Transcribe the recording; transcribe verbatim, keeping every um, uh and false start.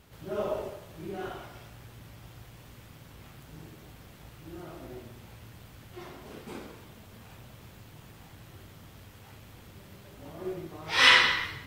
No, be not. Be not, man. Why are you